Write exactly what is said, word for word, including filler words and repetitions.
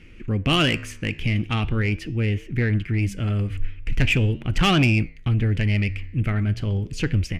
robotics that can operate with varying degrees of contextual autonomy under dynamic environmental circumstances.